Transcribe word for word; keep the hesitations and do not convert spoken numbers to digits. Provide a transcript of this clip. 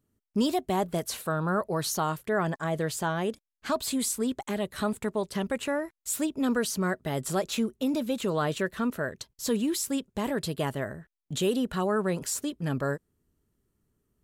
Need a bed that's firmer or softer on either side? Helps you sleep at a comfortable temperature? Sleep Number Smart Beds let you individualize your comfort, so you sleep better together. J D Power ranks Sleep Number